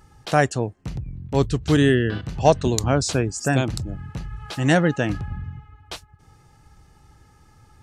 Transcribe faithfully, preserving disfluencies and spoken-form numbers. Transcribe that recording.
title, or to put it rótulo, how you say, stamp, stamp yeah. and everything.